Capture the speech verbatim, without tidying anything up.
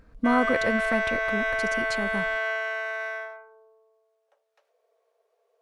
Margaret and Frederick looked at each other.